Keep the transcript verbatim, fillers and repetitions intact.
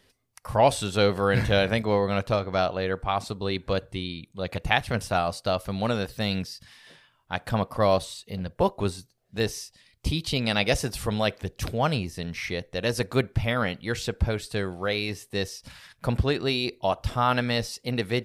crosses over into, I think, what we're going to talk about later, possibly, but the like attachment style stuff. And one of the things I come across in the book was this teaching, and I guess it's from like the twenties and shit, that as a good parent, you're supposed to raise this completely autonomous individual